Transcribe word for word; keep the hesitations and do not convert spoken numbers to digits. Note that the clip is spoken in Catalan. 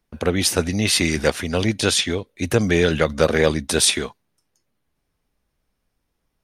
prevista d'inici i de finalització, i també el lloc de realització.